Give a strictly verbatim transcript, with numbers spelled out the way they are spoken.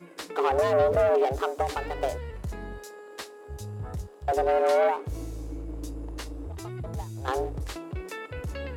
ก่อนหน้านี้ไม่เห็นทำตัวปกติเราจะไม่รู้หรอกแบบนั้น